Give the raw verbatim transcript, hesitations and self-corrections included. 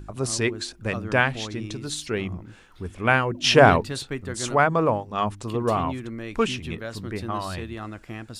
of the six then dashed into the stream um, with loud shouts and swam along after the raft, pushing it from behind.